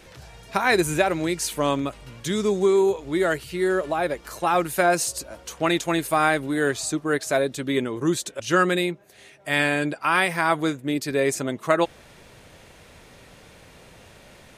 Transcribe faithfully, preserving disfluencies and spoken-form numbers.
Hi, this is Adam Weeks from Do the Woo. We are here live at Cloudfest twenty twenty-five. We are super excited to be in Rust, Germany. And I have with me today some incredible...